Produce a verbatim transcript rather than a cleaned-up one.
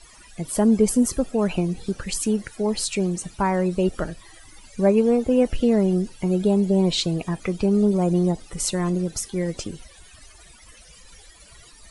At some distance before him he perceived four streams of fiery vapour, regularly appearing and again vanishing after dimly lighting up the surrounding obscurity.